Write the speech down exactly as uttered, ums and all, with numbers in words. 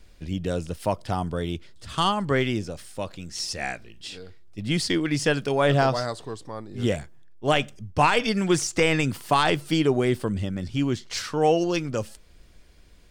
he does the fuck Tom Brady. Tom Brady is a fucking savage. Yeah. Did you see what he said at the White at House? The White House correspondent. Yeah. yeah. Like, Biden was standing five feet away from him, and he was trolling the